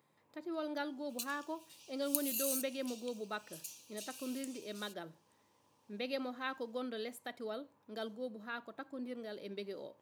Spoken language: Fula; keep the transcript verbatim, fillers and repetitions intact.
tatiwol ngal goobu haako e ngal woni dow mbege mo goobu bakka ina takkodirdi e magal mbege mo haako gondo less tatiwal ngal goobu haako takkodirgal e mbege o